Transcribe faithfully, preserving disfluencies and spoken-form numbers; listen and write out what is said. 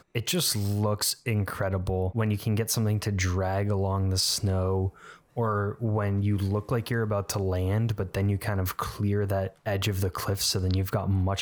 It just looks incredible when you can get something to drag along the snow, or when you look like you're about to land, but then you kind of clear that edge of the cliff, so then you've got much